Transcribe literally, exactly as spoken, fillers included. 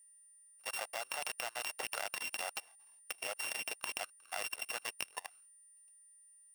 Der Verband hatte damals Privatliebhaber, die Ehrtitel der gesamten Meister der Region.